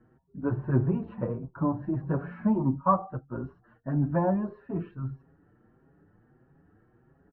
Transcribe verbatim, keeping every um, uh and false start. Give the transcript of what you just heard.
The ceviche consists of shrimp, octopus, and various fishes.